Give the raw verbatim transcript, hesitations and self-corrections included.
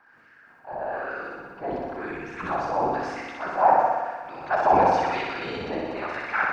quelques philosophes de ces trois axes, donc la formation hybride, l'interfécale,